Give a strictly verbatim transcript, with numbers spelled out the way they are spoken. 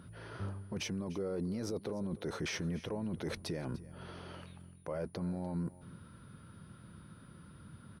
очень много незатронутых, еще не тронутых тем. Поэтому